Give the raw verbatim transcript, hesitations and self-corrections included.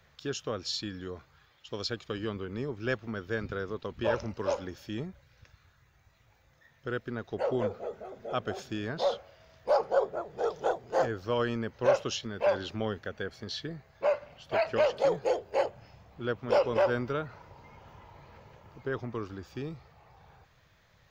και στο Αλσίλιο, στο δασάκι του Αγίου Αντωνίου. Βλέπουμε δέντρα εδώ τα οποία έχουν προσβληθεί. Πρέπει να κοπούν απευθείας. Εδώ είναι προς το συνεταιρισμό η κατεύθυνση, στο κιόσκι. Βλέπουμε λοιπόν δέντρα τα οποία έχουν προσβληθεί.